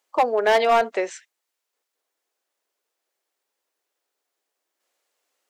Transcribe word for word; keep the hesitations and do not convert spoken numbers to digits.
como un año antes.